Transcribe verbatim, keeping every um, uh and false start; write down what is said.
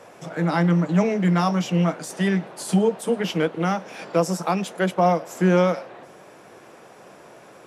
in einem jungen, dynamischen Stil zu, zugeschnitten, dass es ansprechbar für